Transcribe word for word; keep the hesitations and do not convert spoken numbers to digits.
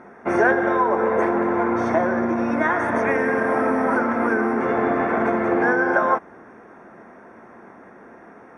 The Lord shall lead us through.